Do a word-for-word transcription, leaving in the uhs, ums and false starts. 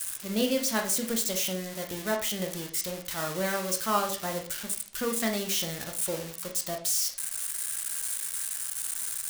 The natives have a superstition that the eruption of the extinct Tarawera was caused by the profanation of falling footsteps.